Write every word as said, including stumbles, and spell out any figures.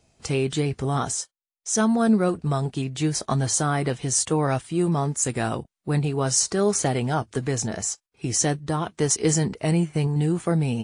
T J Plus. Someone wrote monkey juice on the side of his store a few months ago, when he was still setting up the business. He said, "This isn't anything new for me.